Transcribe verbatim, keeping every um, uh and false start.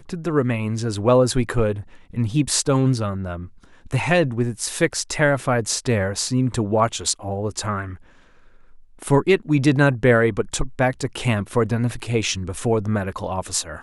collected the remains as well as we could and heaped stones on them. The head, with its fixed, terrified stare, seemed to watch us all the time. For it we did not bury but took back to camp for identification before the medical officer.